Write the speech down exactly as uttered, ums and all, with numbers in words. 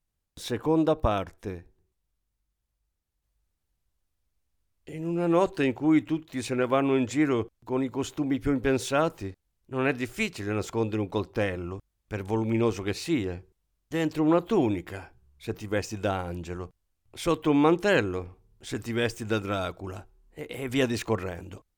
Seconda parte. In una notte in cui tutti se ne vanno in giro con i costumi più impensati, non è difficile nascondere un coltello, per voluminoso che sia, dentro una tunica, se ti vesti da angelo, sotto un mantello, se ti vesti da Dracula, e, e via discorrendo.